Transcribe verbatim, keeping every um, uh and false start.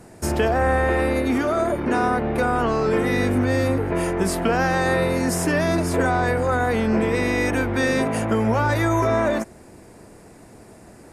Stay, you're not gonna leave me. This place is right where you need to be. And while you